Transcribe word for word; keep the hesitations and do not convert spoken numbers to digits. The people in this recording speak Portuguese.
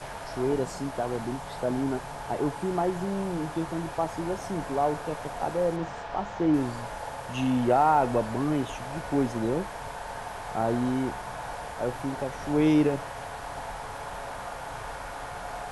cachoeira, assim, que a água é bem cristalina. Eu fui mais em, em questão de passeio assim, que lá o que é focado é nesses passeios de água, banho, esse tipo de coisa, entendeu? Aí, aí eu fui em cachoeira.